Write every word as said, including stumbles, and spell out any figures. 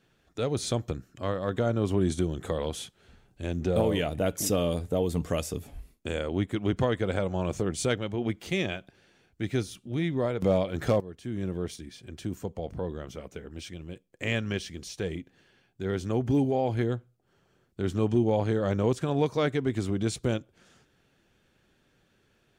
That was something. Our our guy knows what he's doing, Carlos. And uh, oh yeah, that's uh, that was impressive. Yeah, we could we probably could have had him on a third segment, but we can't because we write about and cover two universities and two football programs out there, Michigan and Michigan State. There is no blue wall here. There's no blue wall here. I know it's going to look like it because we just spent